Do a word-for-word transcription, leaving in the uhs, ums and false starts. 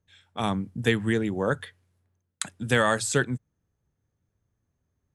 um, they really work. There are certain